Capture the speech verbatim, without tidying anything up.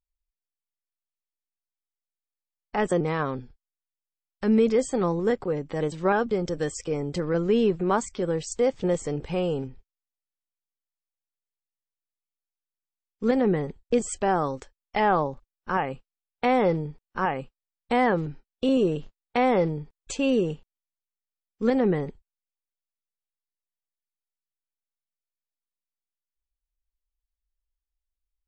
As a noun, a medicinal liquid that is rubbed into the skin to relieve muscular stiffness and pain. Liniment is spelled L I N I M E N T. Liniment.